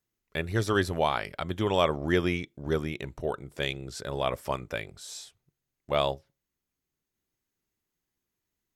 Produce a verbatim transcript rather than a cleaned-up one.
And here's the reason why. I've been doing a lot of really, really important things and a lot of fun things. Well,